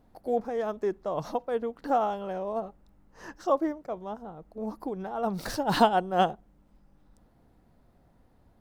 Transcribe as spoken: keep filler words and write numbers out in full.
กูพยายามติดต่อเขาไปทุกทางแล้วอะเขาพิมพ์กลับมาหากูว่ากูน่ารำคาญอะ